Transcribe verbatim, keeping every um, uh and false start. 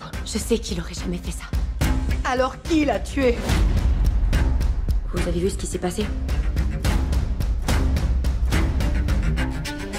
Je sais qu'il aurait jamais fait ça. Alors qui l'a tué? Vous avez vu ce qui s'est passé?